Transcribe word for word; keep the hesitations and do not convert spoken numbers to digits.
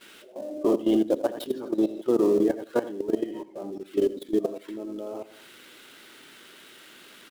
Rurinda akiza mu itorero yakariwe, bamushyize amazina na